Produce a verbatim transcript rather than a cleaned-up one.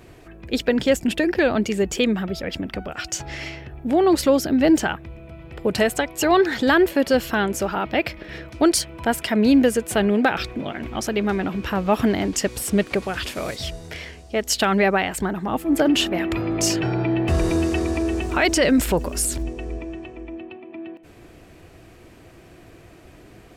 Ich bin Kirsten Stünkel und diese Themen habe ich euch mitgebracht. Wohnungslos im Winter. Protestaktion, Landwirte fahren zu Habeck und was Kaminbesitzer nun beachten wollen. Außerdem haben wir noch ein paar Wochenendtipps mitgebracht für euch. Jetzt schauen wir aber erstmal nochmal auf unseren Schwerpunkt. Heute im Fokus.